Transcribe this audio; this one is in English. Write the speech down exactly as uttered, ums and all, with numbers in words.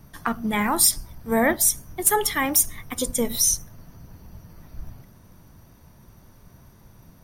of nouns, verbs, and sometimes adjectives.